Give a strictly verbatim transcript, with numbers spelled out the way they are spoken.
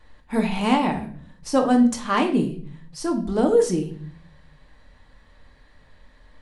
Her hair, so untidy, so blowsy.